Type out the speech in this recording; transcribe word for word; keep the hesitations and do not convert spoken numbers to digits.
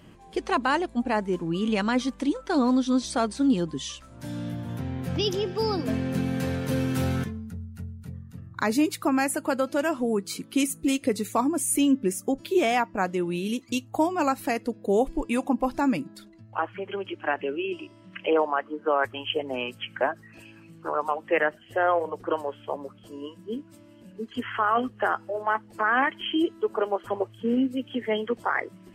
que trabalha com Prader-Willi há mais de trinta anos nos Estados Unidos. Big Bula. A gente começa com a doutora Ruth, que explica de forma simples o que é a Prader-Willi e como ela afeta o corpo e o comportamento. A síndrome de Prader-Willi é uma desordem genética, então é uma alteração no cromossomo quinze, em que falta uma parte do cromossomo quinze que vem do pai.